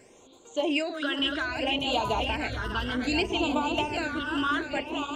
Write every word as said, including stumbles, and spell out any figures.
सहयोग करने का आग्रह किया जाता है। जिले से संवाददाता कुमार पटेल।